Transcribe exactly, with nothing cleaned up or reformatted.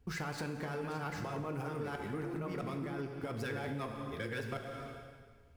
शासनकालमा ब्राह्मणहरूलाई बङ्गाल कब्जा गर्न